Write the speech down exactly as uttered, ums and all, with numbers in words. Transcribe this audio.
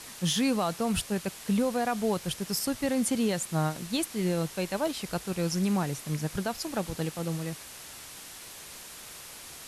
живо о том, что это клевая работа, что это супер интересно. Есть ли вот твои товарищи, которые занимались, там, не знаю, продавцом работали, подумали?